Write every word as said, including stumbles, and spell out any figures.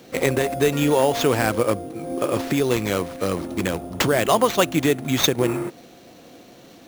And th- then you also have a, a feeling of, of, you know, dread, almost like you did, you said when